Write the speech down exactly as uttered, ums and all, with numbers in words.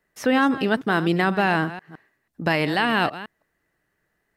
מסוים, אם את מאמינה באלה,